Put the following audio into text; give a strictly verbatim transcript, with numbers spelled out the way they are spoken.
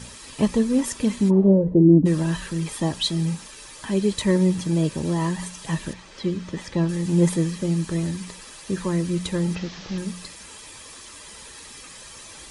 At the risk of meeting with another rough reception, I determined to make a last effort to discover Missus Van Brandt before I returned to the boat.